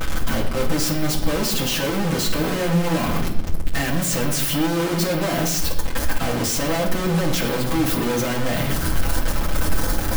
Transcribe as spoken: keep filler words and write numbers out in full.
I put this in this place to show you the story of Mulan, and since few words are best, I will set out the adventure as briefly as I may.